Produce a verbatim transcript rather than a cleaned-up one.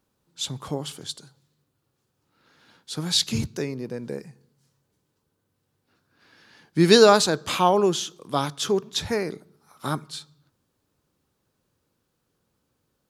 som korsfæstet. Så hvad skete der egentlig den dag? Vi ved også, at Paulus var totalt ramt.